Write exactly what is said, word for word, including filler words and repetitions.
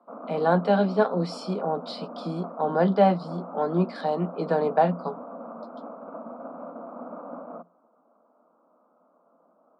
Elle intervient aussi en Tchéquie, en Moldavie, en Ukraine et dans les Balkans.